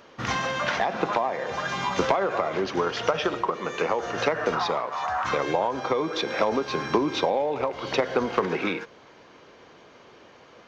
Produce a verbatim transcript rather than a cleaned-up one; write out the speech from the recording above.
At the fire, the firefighters wear special equipment to help protect themselves. Their long coats and helmets and boots all help protect them from the heat.